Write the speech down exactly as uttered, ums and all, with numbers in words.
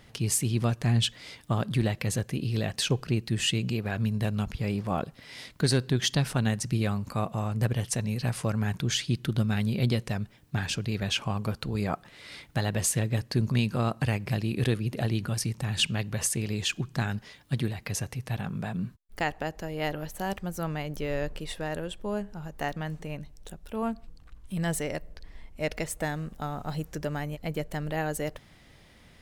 készi hivatás a gyülekezeti élet sokrétűségével, mindennapjaival. Közöttük Stefanec Bianca, a Debreceni Református Hittudományi Egyetem másodéves hallgatója. Vele beszélgettünk még a reggeli rövid eligazítás megbeszélés után a gyülekezeti teremben. Kárpátaljáról származom, egy kisvárosból, a határ mentén Csapról. Én azért érkeztem a, a Hittudományi Egyetemre, azért